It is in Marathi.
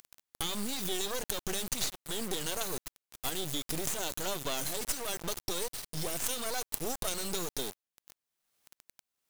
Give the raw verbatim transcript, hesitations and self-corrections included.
आम्ही वेळेवर कपड्यांची शिपमेंट देणार आहोत आणि विक्रीचा आकडा वाढायची वाट बघतोय याचा मला खूप आनंद होतोय.